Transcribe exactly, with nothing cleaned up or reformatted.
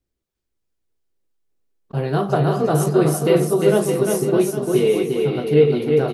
あれ、なんか ナフ がすごいステートグラスがすごいって、なんかテレビで見た